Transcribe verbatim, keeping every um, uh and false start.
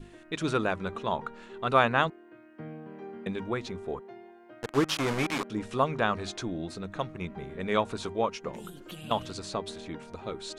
It was eleven o'clock, and I announced and waiting for him, at which he immediately flung down his tools and accompanied me in the office of watchdog, not as a substitute for the host.